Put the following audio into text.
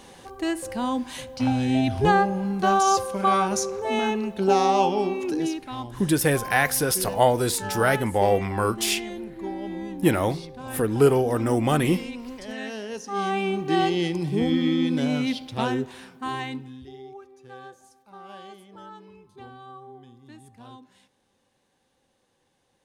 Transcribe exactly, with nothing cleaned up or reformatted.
Es kaum die ein Huhn, das fraß, man glaubt es kaum. Who just has access to all this Dragon Ball merch, you know, for little or no money. In den Hühnerstall ein Blut, das einen glaubt es kaum.